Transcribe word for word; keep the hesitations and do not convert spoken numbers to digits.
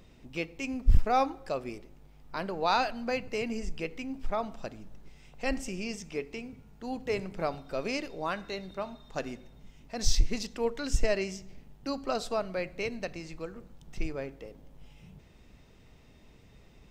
getting from Kabir, and one by ten he is getting from Farid. Hence he is getting two ten from Kabir, one ten from Farid. Hence his total share is two plus one by ten, that is equal to three by ten.